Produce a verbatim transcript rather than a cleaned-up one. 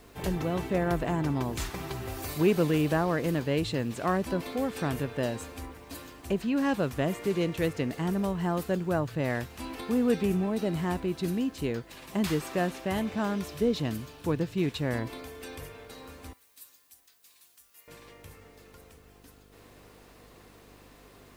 and welfare of animals. We believe our innovations are at the forefront of this. If you have a vested interest in animal health and welfare, we would be more than happy to meet you and discuss Fancom's vision for the future.